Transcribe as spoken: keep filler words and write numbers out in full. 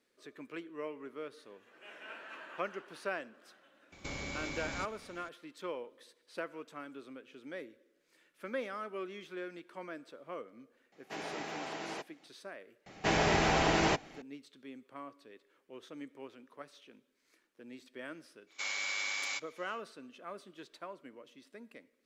It's a complete role reversal, one hundred percent. And uh, Alison actually talks several times as much as me. For me, I will usually only comment at home if there's something specific to say that needs to be imparted, or some important question that needs to be answered. But for Alison, Alison just tells me what she's thinking.